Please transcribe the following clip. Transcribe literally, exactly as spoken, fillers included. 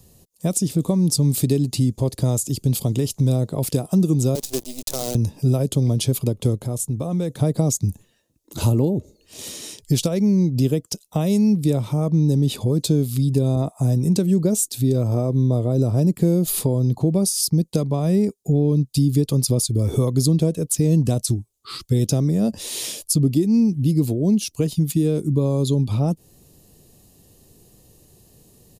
Herzlich willkommen zum Fidelity Podcast. Ich bin Frank Lechtenberg. Auf der anderen Seite der digitalen Leitung mein Chefredakteur Carsten Barmbek. Hi Carsten. Hallo. Wir steigen direkt ein. Wir haben nämlich heute wieder einen Interviewgast. Wir haben Mareile Heinecke von Cobas mit dabei und die wird uns was über Hörgesundheit erzählen. Dazu später mehr. Zu Beginn, wie gewohnt, sprechen wir über so ein paar